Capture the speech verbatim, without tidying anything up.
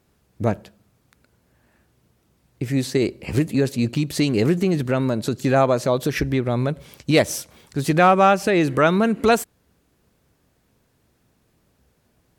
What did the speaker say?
But if you say, everything, you keep saying everything is Brahman, so Chidabhasa also should be Brahman? Yes, because Chidabhasa is Brahman plus